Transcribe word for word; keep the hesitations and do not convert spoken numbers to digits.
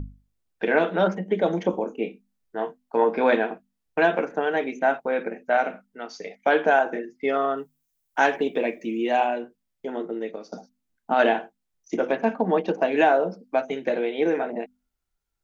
pero no, no se explica mucho por qué, ¿no? Como que, bueno, una persona quizás puede prestar, no sé, falta de atención, alta hiperactividad y un montón de cosas. Ahora, si lo pensás como hechos aislados, vas a intervenir de manera